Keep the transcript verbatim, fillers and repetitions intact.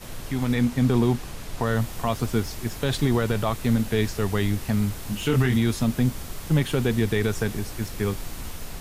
human in, in the loop for processes, especially where they're document based or where you can should review something to make sure that your data set is, is built